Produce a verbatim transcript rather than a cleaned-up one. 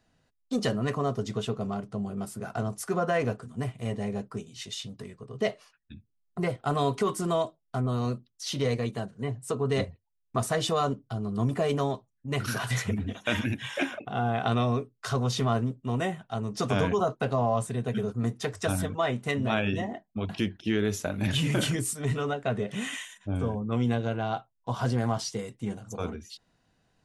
金ちゃんのね、この後自己紹介もあると思いますが、あの、筑波大学のね、えー大学院出身ということで、で、あの、共通の、あの、知り合いがいたんでね、そこで、まあ最初は、あの、飲み会のね、場で、ああの、鹿児島のね、あの、ちょっとどこだったかは忘れたけど、めちゃくちゃ狭い店内でね、もうぎゅっぎゅうでしたね。ぎゅうぎゅう詰めの中で、はいそう、飲みながら、おはじめましてっていうようなことそうです。